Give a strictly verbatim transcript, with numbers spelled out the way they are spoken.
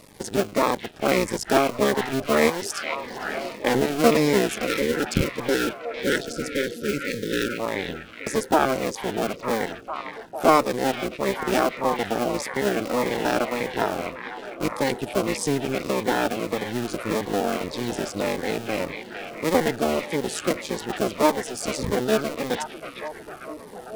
Let's give God the praise. Is God worthy to be praised? And He really is. And He will take the word, righteousness, faith, and believe in Him. This is power is for what a prayer. Father in heaven, we pray for the outpouring of the Holy Spirit and honor and latter rain power. We thank you for receiving it, Lord God, and we're going to use it for your glory. In Jesus' name, amen. We're going to go through the scriptures because, brothers and sisters, we're living in the